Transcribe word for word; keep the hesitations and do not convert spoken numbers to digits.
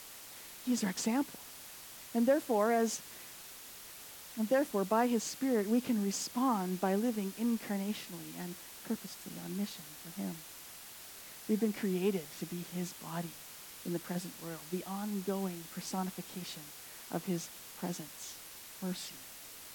He's our example. And therefore, as and therefore, by his Spirit, we can respond by living incarnationally and purposefully on mission for him. We've been created to be his body in the present world, the ongoing personification of his presence, mercy,